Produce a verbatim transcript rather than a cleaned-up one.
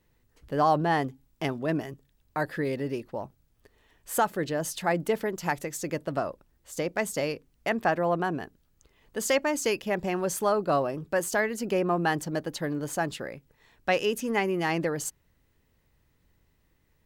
that all men and women are created equal. Suffragists tried different tactics to get the vote, state by state and federal amendment. The state-by-state campaign was slow going, but started to gain momentum at the turn of the century. By eighteen ninety-nine, there was